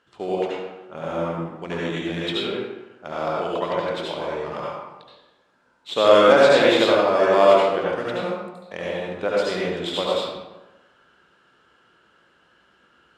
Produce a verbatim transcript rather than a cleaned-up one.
support um, whenever you need to, uh, or contact us by email. So that's how you set up a large format printer, and that's the end of this lesson.